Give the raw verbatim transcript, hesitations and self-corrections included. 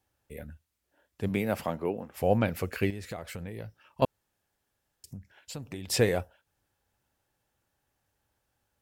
Det mener Frank Aaen, formand for Kritiske Aktionærer, og som deltager